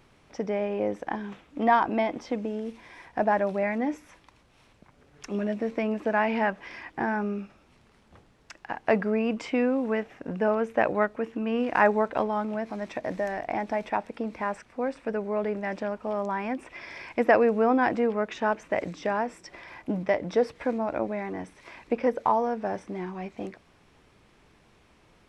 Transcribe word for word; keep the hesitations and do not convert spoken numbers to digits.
today is uh, not meant to be about awareness. One of the things that I have um, agreed to with those that work with me, I work along with on the, tra the Anti-Trafficking Task Force for the World Evangelical Alliance, is that we will not do workshops that just, that just promote awareness. Because all of us now, I think,